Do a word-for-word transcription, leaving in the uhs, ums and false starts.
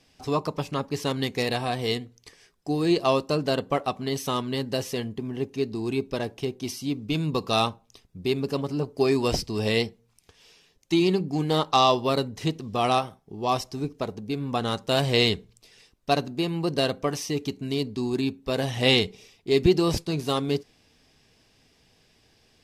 अथवा का प्रश्न आपके सामने कह रहा है कोई अवतल दर्पण अपने सामने दस सेंटीमीटर की दूरी पर रखे किसी बिंब का, बिंब का मतलब कोई वस्तु है, तीन गुना आवर्धित बड़ा वास्तविक प्रतिबिंब बनाता है। प्रतिबिंब दर्पण से कितनी दूरी पर है? ये भी दोस्तों एग्जाम में